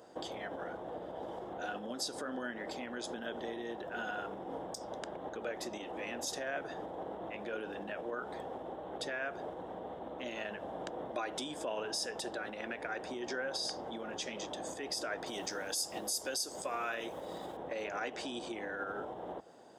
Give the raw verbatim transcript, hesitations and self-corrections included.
camera. Um, once the firmware on your camera has been updated, um, go back to the Advanced tab and go to the Network tab, and by default it's set to dynamic I P address. You want to change it to fixed I P address and specify a I P here